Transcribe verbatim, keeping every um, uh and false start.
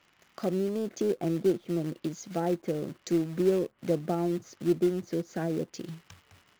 Community engagement is vital to build the bonds within society.